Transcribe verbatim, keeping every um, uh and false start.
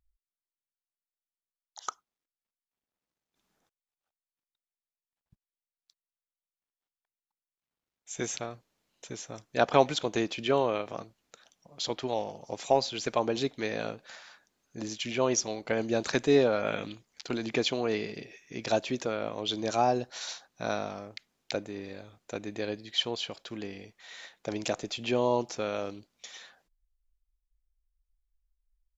C'est ça, c'est ça. Et après, en plus, quand tu es étudiant, euh, enfin, surtout en, en France, je sais pas en Belgique, mais euh, les étudiants, ils sont quand même bien traités. Euh, toute l'éducation est, est gratuite euh, en général. Euh, t'as des, euh, t'as des, des réductions sur tous les. T'avais une carte étudiante. euh,